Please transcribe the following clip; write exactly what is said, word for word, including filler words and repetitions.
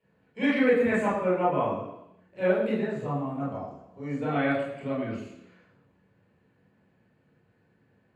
Hükümetin hesaplarına bağlı. Evet, bir de zamana bağlı. O yüzden ayağa tutturamıyoruz.